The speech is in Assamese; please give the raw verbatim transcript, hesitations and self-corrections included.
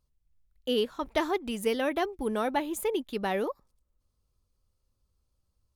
এই সপ্তাহত ডিজেলৰ দাম পুনৰ বাঢ়িছে নেকি বাৰু?